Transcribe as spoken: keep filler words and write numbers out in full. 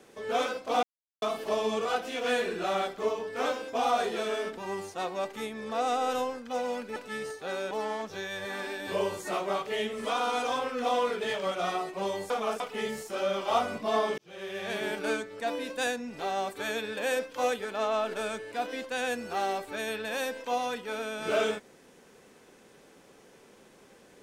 Faudra tirer la courte paille pour savoir qui m'a dans qui se manger. Pour savoir qui m'a dans là, pour savoir qui sera mangé. Le capitaine a fait les pailles là, le capitaine a fait les pailles. Le